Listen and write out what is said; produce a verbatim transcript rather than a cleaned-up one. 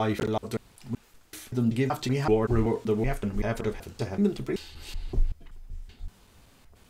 I for a lot of them to give after we have the we have to we have to have to have them to bring